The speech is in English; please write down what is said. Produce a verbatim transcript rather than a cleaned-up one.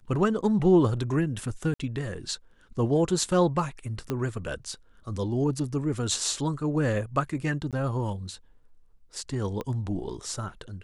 But when Umbul had grinned for thirty days, the waters fell back into the riverbeds, and the lords of the rivers slunk away back again to their homes. Still Umbul sat and